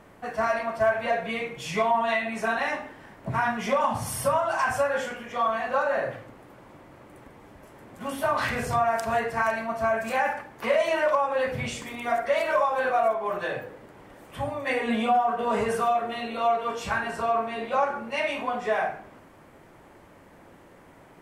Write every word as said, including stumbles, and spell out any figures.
تعلیم و تربیت به یک جامعه میزنه پنجاه سال اثرش رو تو جامعه داره. دوستان خسارت‌های تعلیم و تربیت غیر قابل پیش بینی و غیر قابل برآورده. تو میلیارد و هزار میلیارد و چند هزار میلیارد نمی گنجد.